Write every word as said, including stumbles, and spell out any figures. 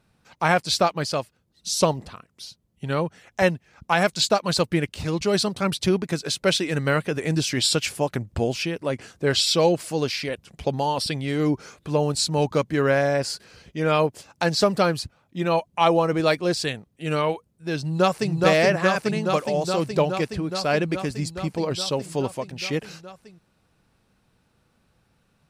I have to stop myself sometimes, you know? And I have to stop myself being a killjoy sometimes too, because especially in America, the industry is such fucking bullshit. Like, they're so full of shit, plamassing you, blowing smoke up your ass, you know? And sometimes, you know, I want to be like, listen, you know, there's nothing, nothing bad nothing, happening, nothing, but also nothing, don't nothing, get too excited nothing, because these people are so full of fucking shit.